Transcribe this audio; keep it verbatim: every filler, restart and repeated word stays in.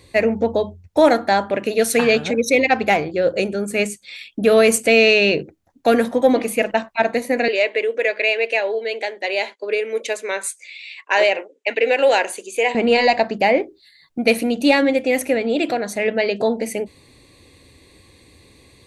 ser un poco corta, porque yo soy, de hecho, Ajá. yo soy de la capital, yo, entonces, yo, este, conozco como que ciertas partes en realidad de Perú, pero créeme que aún me encantaría descubrir muchas más. A ver, en primer lugar, si quisieras venir a la capital, definitivamente tienes que venir y conocer el malecón que se